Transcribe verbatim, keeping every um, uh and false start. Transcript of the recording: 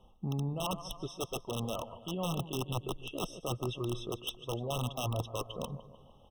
Not specifically, no. He only gave me to just of his research the one time I spoke to him.